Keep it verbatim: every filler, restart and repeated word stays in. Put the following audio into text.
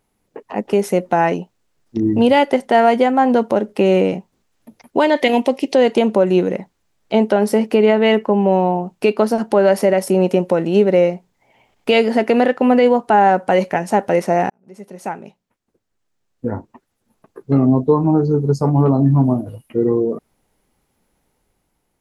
a que sepáis. Sí. Mira, te estaba llamando porque, bueno, tengo un poquito de tiempo libre. Entonces quería ver como qué cosas puedo hacer así en mi tiempo libre. ¿Qué, o sea, ¿qué me recomendáis vos para descansar, para desestresarme? Ya. Bueno, no todos nos desestresamos de la misma manera, pero